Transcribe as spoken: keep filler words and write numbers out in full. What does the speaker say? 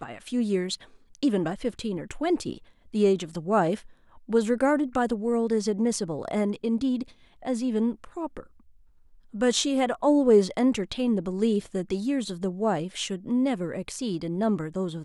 by a few years, even by fifteen or twenty, the age of the wife, was regarded by the world as admissible, and indeed as even proper. But she had always entertained the belief that the years of the wife should never exceed in number those of